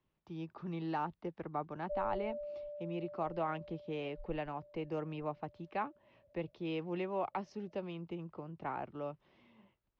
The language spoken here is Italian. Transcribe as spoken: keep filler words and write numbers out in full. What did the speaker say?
Ti con il latte per Babbo Natale e mi ricordo anche che quella notte dormivo a fatica perché volevo assolutamente incontrarlo.